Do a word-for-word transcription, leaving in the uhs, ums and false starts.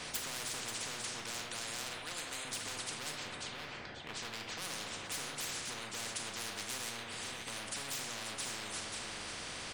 five seven church without die out, it really means both directions. It's an eternal church, going back to the very beginning, and things are going to